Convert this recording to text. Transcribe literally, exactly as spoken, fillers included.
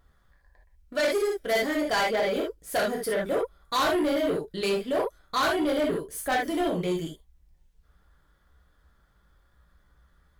వజరత్ ప్రధాన కార్యాలయం సంవత్సరంలో ఆరు నెలలు లేహ్లో, ఆరు నెలలు స్కర్దులో ఉండేది.